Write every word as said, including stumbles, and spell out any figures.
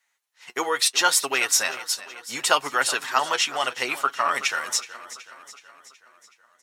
It works just the way it sounds. You tell Progressive how much you want to pay for car insurance,